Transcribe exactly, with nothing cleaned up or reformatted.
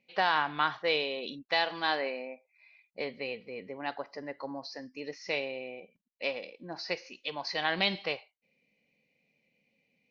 esta más de interna de, eh, de, de- de una cuestión de cómo sentirse, eh, no sé si emocionalmente.